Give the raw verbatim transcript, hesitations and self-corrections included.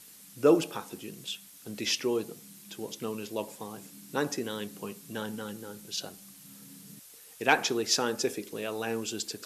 those pathogens and destroy them to what's known as log five, ninety-nine point nine nine nine percent. It actually scientifically allows us to